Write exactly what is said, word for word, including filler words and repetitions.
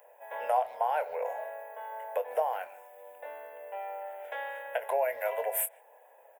Not my will, but thine. And going a little